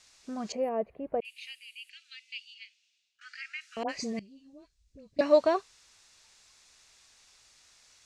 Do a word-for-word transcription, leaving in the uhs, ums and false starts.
मुझे आज की परीक्षा देने का मन नहीं है। अगर मैं पास नहीं हुआ तो क्या होगा?